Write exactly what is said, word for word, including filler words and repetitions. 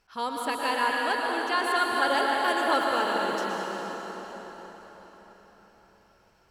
हम सकारात्मक ऊर्जासँ भरल अनुभव कऽ रहल छी।